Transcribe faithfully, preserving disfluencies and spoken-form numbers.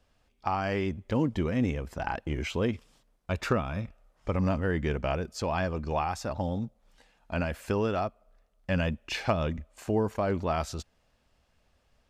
I don't do any of that usually. I try, but I'm not very good about it. So I have a glass at home and I fill it up and I chug four or five glasses.